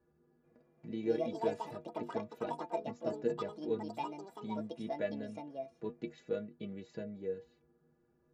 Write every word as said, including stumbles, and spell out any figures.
legal eagles have taken flight and started their own independent boutique firm in recent years.